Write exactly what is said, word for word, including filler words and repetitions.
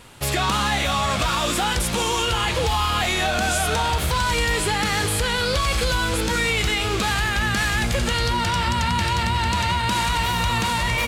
Sky our vows and spool like wires. Small fires answer like lungs breathing back the light.